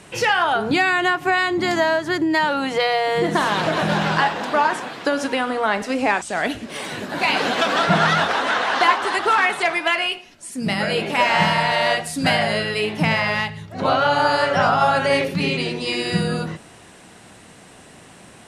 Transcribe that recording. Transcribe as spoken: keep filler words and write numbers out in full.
Sure. You're not friend to those with noses. uh, Ross, those are the only lines we have, sorry. Okay. Back to the chorus, everybody. Smelly cat, smelly cat, what are they feeding you?